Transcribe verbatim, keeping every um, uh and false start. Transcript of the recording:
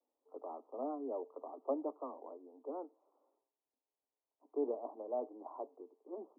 قطاع الصناعي أو قطاع الفندقة أو أيا كان. كده احنا لازم نحدد ايش